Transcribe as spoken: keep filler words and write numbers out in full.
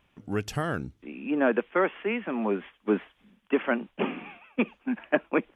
return? You know, the first season was was different. we